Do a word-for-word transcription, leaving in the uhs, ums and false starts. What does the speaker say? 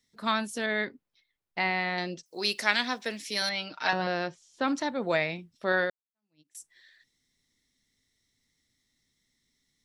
concert. And we kind of have been feeling uh, some type of way for weeks.